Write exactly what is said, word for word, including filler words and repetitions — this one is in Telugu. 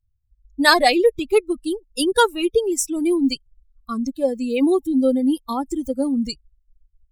నా రైలు టికెట్ బుకింగ్ ఇంకా వెయిటింగ్ లిస్ట్లోనే ఉంది, అందుకే అది ఏమవుతుందోనని ఆత్రుతగా ఉంది.